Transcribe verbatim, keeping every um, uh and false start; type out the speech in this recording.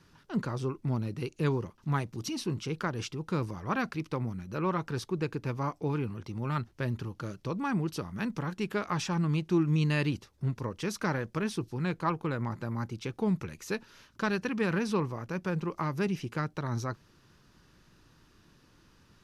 în cazul monedei euro. Mai puțini sunt cei care știu că valoarea criptomonedelor a crescut de câteva ori în ultimul an, pentru că tot mai mulți oameni practică așa numitul minerit, un proces care presupune calcule matematice complexe care trebuie rezolvate pentru a verifica tranzacții.